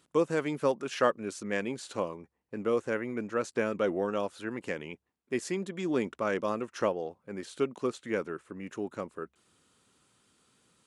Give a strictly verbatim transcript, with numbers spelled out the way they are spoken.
Both having felt the sharpness of Manning's tongue, and both having been dressed down by Warrant Officer McKenney, they seemed to be linked by a bond of trouble, and they stood close together for mutual comfort.